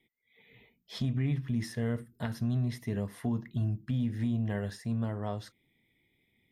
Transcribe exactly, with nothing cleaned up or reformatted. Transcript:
He briefly served as Minister of Food in P V Narasimha Rao's.